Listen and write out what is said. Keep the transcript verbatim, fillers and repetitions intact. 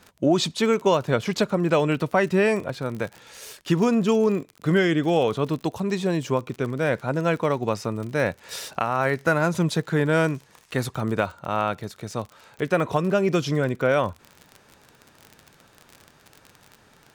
오십 찍을 것 같아요. 출첵합니다. 오늘도 파이팅 하셨는데 기분 좋은 금요일이고 저도 또 컨디션이 좋았기 때문에 가능할 거라고 봤었는데 아 일단 한숨 체크인은 계속 갑니다. 아 계속해서 일단은 건강이 더 중요하니까요.